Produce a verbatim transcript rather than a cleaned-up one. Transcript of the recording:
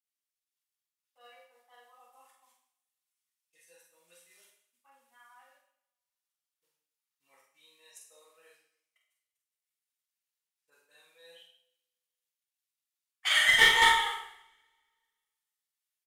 Todavía falta algo abajo. ¿Qué es esto? ¿Un vestido? Un pañal. Martínez, Torres, September.